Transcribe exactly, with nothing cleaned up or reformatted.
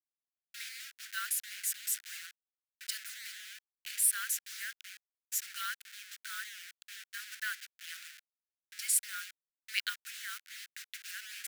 ਉਦਾਸ ਮਹਿਸੂਸ ਹੋਇਆ ਜਦੋਂ ਮੈਨੂੰ ਅਹਿਸਾਸ ਹੋਇਆ ਕਿ ਸੁਗਾਤ ਨੇ ਮਕਾਨ ਦੀਆਂ ਕੀਮਤਾਂ ਵਧਾ ਦਿੱਤੀਆਂ ਹਨ, ਜਿਸ ਨਾਲ ਮੈਂ ਆਪਣੇ ਆਪ ਨੂੰ ਟੁੱਟ ਗਿਆ